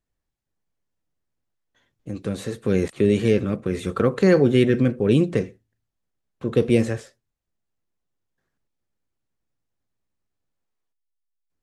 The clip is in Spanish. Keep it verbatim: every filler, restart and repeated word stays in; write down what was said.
Entonces, pues yo dije, no, pues yo creo que voy a irme por Intel. ¿Tú qué piensas?